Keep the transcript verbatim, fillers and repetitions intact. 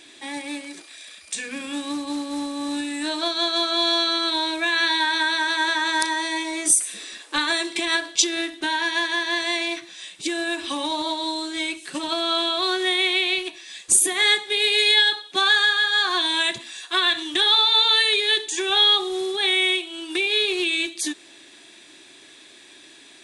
Through your eyes, I'm captured by your holy calling. Set me apart. I know you're drawing me to